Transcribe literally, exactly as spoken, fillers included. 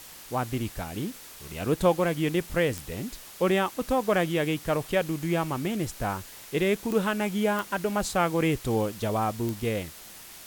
wa thirikari ruria rutongoragio ni president uria utongoragia giikaro kia ndundu ya ma minister iria ikuruhanagia andu macaguritwo nja wa bunge.